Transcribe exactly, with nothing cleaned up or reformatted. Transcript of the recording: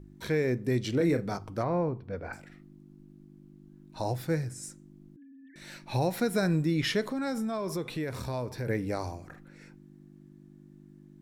خ دجله بغداد ببر. حافظ حافظ اندیشه کن از نازکی خاطر یار.